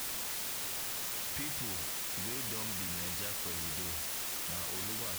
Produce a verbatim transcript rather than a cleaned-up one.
People wey don be Naija Presido na Oluwa